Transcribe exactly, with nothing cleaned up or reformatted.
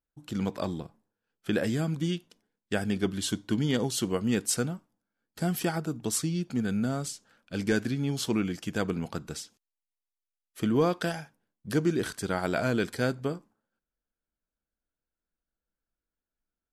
كلمة الله. في الأيام ديك يعني قبل ستمية أو سبعمية سنة كان في عدد بسيط من الناس القادرين يوصلوا للكتاب المقدس. في الواقع قبل اختراع الآلة الكاتبة